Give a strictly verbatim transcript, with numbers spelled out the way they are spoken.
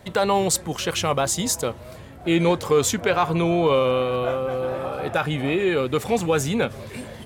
Petite annonce pour chercher un bassiste et notre super Arnaud euh, est arrivé de France voisine